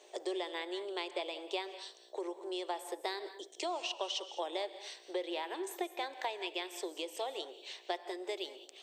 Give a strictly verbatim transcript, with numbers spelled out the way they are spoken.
Do'lananing maydalangan quruq mevasidan ikki osh qoshiq olib, bir yarim stakan qaynagan suvga soling va tindiring.